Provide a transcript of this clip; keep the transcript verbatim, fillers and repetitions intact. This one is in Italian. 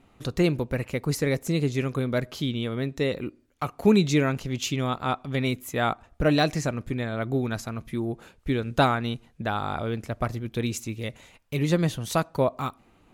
tempo, perché questi ragazzini che girano con i barchini, ovviamente alcuni girano anche vicino a, a Venezia, però gli altri stanno più nella laguna, stanno più, più lontani da ovviamente le parti più turistiche, e lui ci ha messo un sacco a